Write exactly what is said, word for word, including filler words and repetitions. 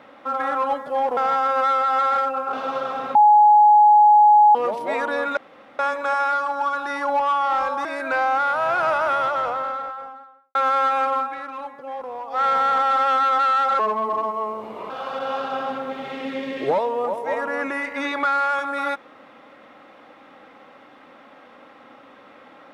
بالقرآن اغفر لنا ولوالدينا بالقرآن واغفر لإمامنا